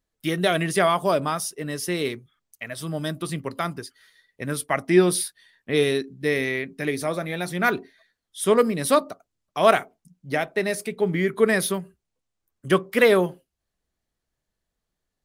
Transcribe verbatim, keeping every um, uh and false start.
tiende a venirse abajo además en, ese, en esos momentos importantes, en esos partidos eh, de, televisados a nivel nacional. Solo Minnesota. Ahora, ya tenés que convivir con eso. Yo creo